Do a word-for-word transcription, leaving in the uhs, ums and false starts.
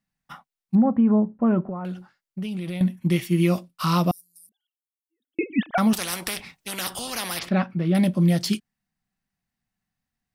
motivo por el cual Dingliren decidió abandonar. Estamos delante de una obra maestra de Jan Nepomniachtchi